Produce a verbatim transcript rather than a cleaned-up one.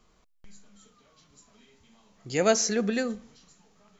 я вас люблю